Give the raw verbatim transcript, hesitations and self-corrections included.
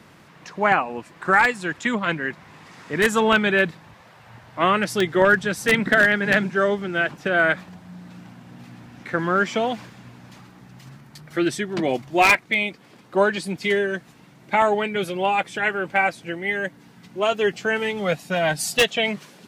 twelve. Chrysler two hundred. It is a limited. Honestly gorgeous. Same car Eminem drove in that uh, commercial for the Super Bowl. Black paint, gorgeous interior, power windows and locks, driver and passenger mirror, leather trimming with uh, stitching.